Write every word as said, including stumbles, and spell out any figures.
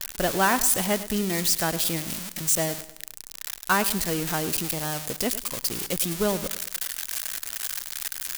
But at last the head bee nurse got a hearing, and said, "I can tell you how you can get out of the difficulty, if you will."